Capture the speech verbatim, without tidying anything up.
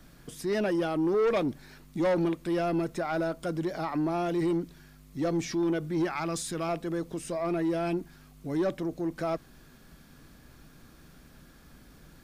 siinayaa nuuran yowma alqiyaamati calaa qadri acmaalihim yamshuuna bihi cala asiraati bay ku soconayaan wayatruku lkaa